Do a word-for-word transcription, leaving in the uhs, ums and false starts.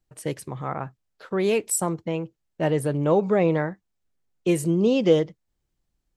sakes, Mahara, create something that is a no-brainer, is needed,